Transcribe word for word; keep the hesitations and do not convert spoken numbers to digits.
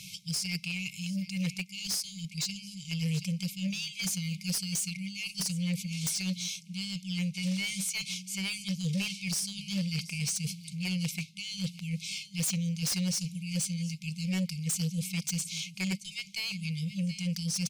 O sea que en este caso apoyando a las distintas familias. En el caso de Cerro Largo, según la información dada por la Intendencia, serán unas dos mil personas las que se estuvieron afectadas por las inundaciones ocurridas en el departamento en esas dos fechas que les comenté. Y bueno, intentan entonces